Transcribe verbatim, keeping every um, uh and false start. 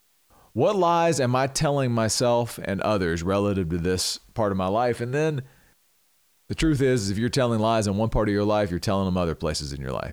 What lies am I telling myself and others relative to this part of my life? And then the truth is, if you're telling lies in one part of your life, you're telling them other places in your life.